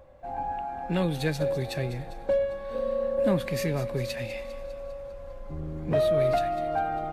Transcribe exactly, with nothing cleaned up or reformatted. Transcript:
न उस जैसा कोई चाहिए, न उसके सिवा कोई चाहिए, बस वही चाहिए।